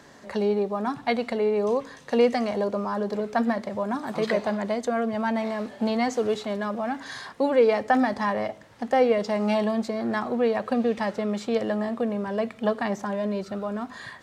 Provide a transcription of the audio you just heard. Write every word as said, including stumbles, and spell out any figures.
ကလေးတွေပေါ့နော်အဲ့ဒီကလေးတွေကိုကလေးတငယ်အလုပ်သမားလို့သူတို့သတ်မှတ်တယ်ပေါ့နော်အတိတ်ပဲသတ်မှတ်တယ်ကျွန်တော်တို့မြန်မာနိုင်ငံအနေနဲ့ဆိုလို့ရှိရင်တော့ပေါ့နော်ဥပဒေရသတ်မှတ်ထားတဲ့အသက်အရွယ်ထက်ငယ်လွန်းခြင်းနောက်ဥပဒေရခွင့်ပြုထားခြင်းမရှိတဲ့လုပ်ငန်းခွင်တွေမှာလောက်ကင်ဆောင်ရွက်နေခြင်းပေါ့နော်